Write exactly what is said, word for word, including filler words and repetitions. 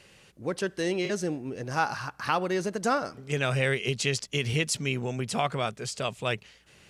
what your thing is and, and how, how it is at the time. You know, Harry, it just, it hits me when we talk about this stuff. Like,